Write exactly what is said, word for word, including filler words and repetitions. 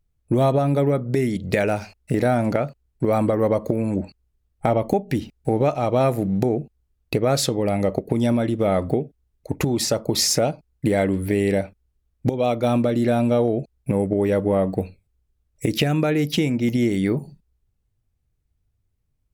lwabanga lwa bbeeyi ddala era nga lwambalwa bakungu. Abakopi oba abaavu bo tebaasobolanga kukunya maliba ago kutuusa ku ssa lya luveera. Bo baagambalirangawo n'obwoya bwago. Ekyambalo eky'engeri eyo